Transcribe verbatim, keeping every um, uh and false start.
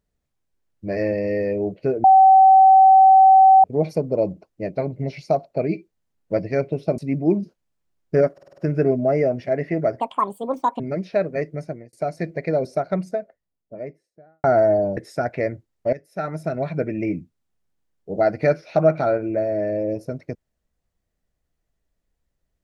ما- وبتروح صد رد، يعني بتاخد اتناشر ساعه في الطريق، وبعد كده بتوصل ثري بولز، تنزل الميه ومش عارف ايه، وبعد كده تطلع من ثري بولز الممشى لغايه مثلا من الساعه ستة كده او الساعه خمسة لغايه الساعه الساعه كام؟ لغايه الساعه مثلا واحدة بالليل، وبعد كده تتحرك على ال- سانت